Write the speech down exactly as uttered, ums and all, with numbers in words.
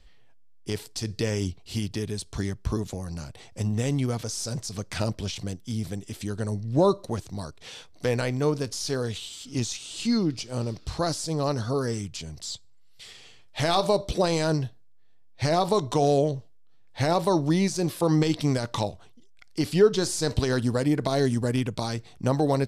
if today he did his pre-approval or not. And then you have a sense of accomplishment, even if you're going to work with Mark. And I know that Sarah is huge on impressing on her agents. Have a plan, have a goal, have a reason for making that call. If you're just simply, are you ready to buy? Are you ready to buy? Number one,